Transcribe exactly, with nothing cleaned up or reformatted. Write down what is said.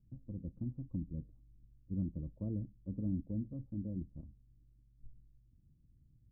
por descansos completos, durante los cuales otros encuentros son realizados.